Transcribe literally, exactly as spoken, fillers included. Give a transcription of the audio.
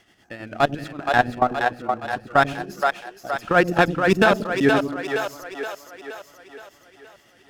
And I just want to add one, add one, add precious. It's great to have you with us.